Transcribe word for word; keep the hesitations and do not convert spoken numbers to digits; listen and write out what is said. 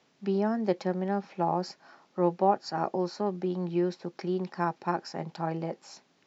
beyond the terminal floors robots are also being used to clean car parks and toilets